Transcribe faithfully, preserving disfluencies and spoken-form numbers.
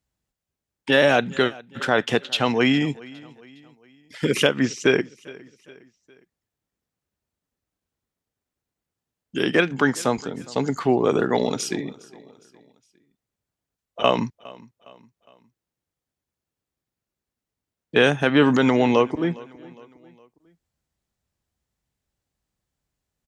Yeah, I'd go try to catch Chum-Li. That'd be sick. Yeah, you gotta bring something, something cool that they're gonna want to see. Um, yeah, have you ever been to one locally?